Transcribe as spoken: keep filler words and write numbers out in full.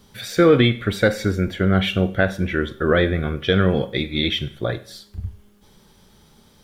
The facility processes international passengers arriving on general aviation flights.